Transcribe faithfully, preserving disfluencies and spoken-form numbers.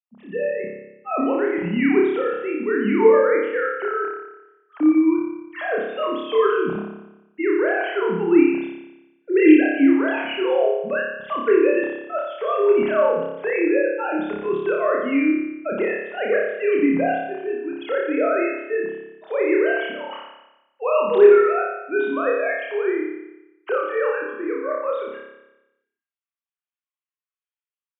Today, I'm wondering if you would start a scene where you are a character who has some sort of irrational belief. Maybe not irrational, but something that is a strongly held thing that I'm supposed to argue against. I guess it would be best if it would strike the audience as quite irrational. Well, believe it or not, this might actually dovetail into the umbrella.